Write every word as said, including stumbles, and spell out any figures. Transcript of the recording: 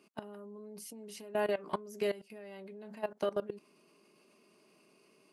Eee, bunun için bir şeyler yapmamız gerekiyor. Yani günlük hayatta alabil